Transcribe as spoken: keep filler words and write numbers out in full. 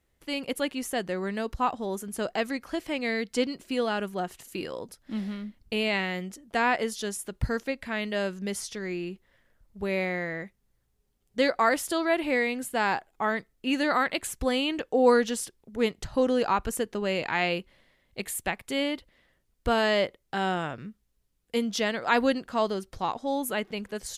thing, it's like you said, there were no plot holes, and so every cliffhanger didn't feel out of left field. Mm-hmm. And that is just the perfect kind of mystery where there are still red herrings that aren't either aren't explained or just went totally opposite the way I expected. But um in general, I wouldn't call those plot holes. I think the